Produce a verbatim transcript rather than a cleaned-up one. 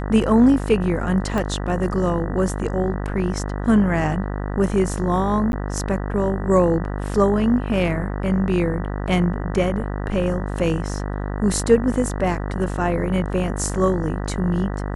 The only figure untouched by the glow was the old priest, Hunrad, with his long, spectral robe, flowing hair and beard, and dead, pale face, who stood with his back to the fire and advanced slowly to meet